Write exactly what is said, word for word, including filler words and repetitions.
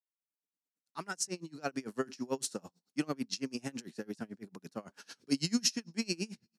I'm not saying you got to be a virtuoso. You don't got to be Jimi Hendrix every time you pick up a guitar. But you should be